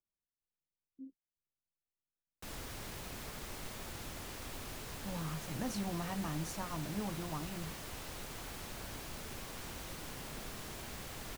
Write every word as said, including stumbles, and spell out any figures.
哇塞，那其实我们还蛮像的，因为我觉得网页